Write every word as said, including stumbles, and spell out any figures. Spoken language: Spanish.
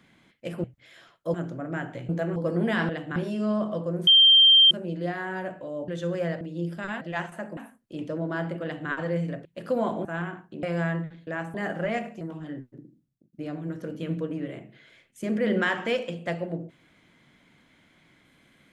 es o a tomar mate, juntarnos con una amigo o con un familiar, o yo voy a la, mi hija a plaza y tomo mate con las madres de la, es como una y pegan las reactivamos el, digamos nuestro tiempo libre. Siempre el mate está como